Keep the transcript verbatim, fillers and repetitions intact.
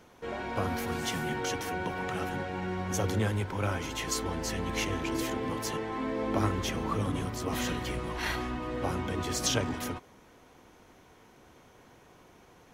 Pan twoim cieniem przed twym bogoprawem. Za dnia nie porazi cię słońce, ni księżyc wśród nocy. Pan cię ochroni od zła wszelkiego. Pan będzie strzegł twego